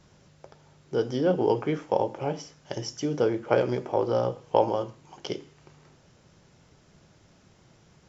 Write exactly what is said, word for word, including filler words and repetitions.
the dealer would agree for a price and steal the required milk powder from a market